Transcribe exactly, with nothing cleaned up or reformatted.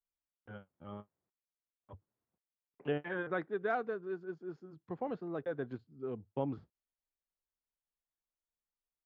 Uh, and like that, that is, is, is, is performances like that that just uh, bums